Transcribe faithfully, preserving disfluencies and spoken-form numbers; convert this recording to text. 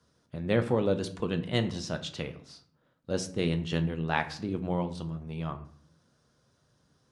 and therefore let us put an end to such tales, lest they engender laxity of morals among the young.